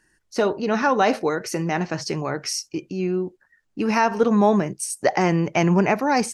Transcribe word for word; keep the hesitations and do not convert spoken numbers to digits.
So, you know, how life works and manifesting works, you you have little moments. And, and whenever I